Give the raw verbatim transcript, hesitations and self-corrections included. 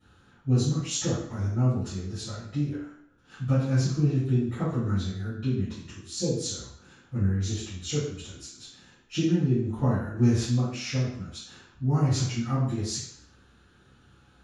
was much struck by the novelty of this idea, but as it would have been compromising her dignity to have said so under existing circumstances, she merely inquired with much sharpness why such an obvious